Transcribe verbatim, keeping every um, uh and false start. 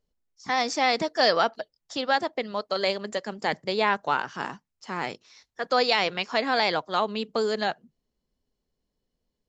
ใช่ใช่ถ้าเกิดว่าคิดว่าถ้าเป็นมดตัวเล็กมันจะกำจัดได้ยากกว่าค่ะใช่ถ้าตัวใหญ่ไม่ค่อยเท่าไหร่หรอกเรามีปืนอะ